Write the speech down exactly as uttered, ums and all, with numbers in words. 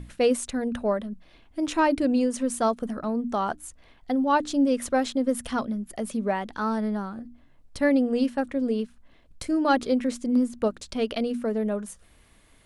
face turned toward him, and tried to amuse herself with her own thoughts, and watching the expression of his countenance as he read on and on, turning leaf after leaf, too much interested in his book to take any further notice.